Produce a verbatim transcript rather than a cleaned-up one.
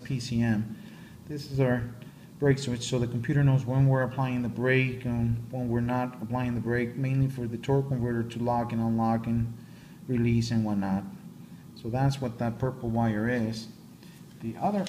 P C M. This is our brake switch, so the computer knows when we're applying the brake, um, when we're not applying the brake, mainly for the torque converter to lock and unlock and release and whatnot. So that's what that purple wire is. The other